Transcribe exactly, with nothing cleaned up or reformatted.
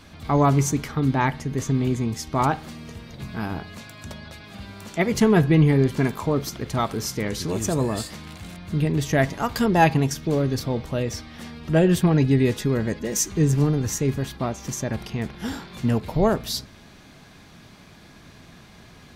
I'll obviously come back to this amazing spot. Uh, every time I've been here, there's been a corpse at the top of the stairs, so let's have a look. I'm getting distracted. I'll come back and explore this whole place, but I just want to give you a tour of it. This is one of the safer spots to set up camp. No corpse.